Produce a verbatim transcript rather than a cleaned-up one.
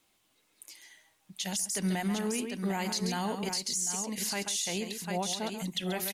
Just a memory, right now it is signified shade, water and refuge.